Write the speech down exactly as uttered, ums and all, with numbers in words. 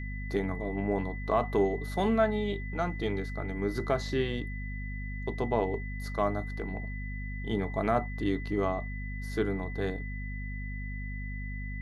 っていうのが思うのと、あと、そんなに、なんて言うんですかね、難しい言葉を使わなくてもいいのかなっていう気はするので、